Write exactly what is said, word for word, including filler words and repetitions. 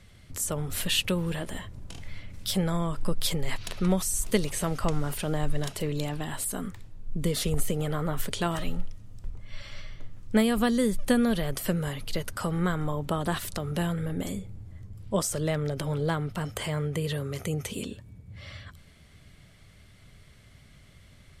som förstorade. Knak och knäpp måste liksom komma från övernaturliga väsen. Det finns ingen annan förklaring. När jag var liten och rädd för mörkret kom mamma och bad aftonbön med mig. Och så lämnade hon lampan tänd i rummet intill.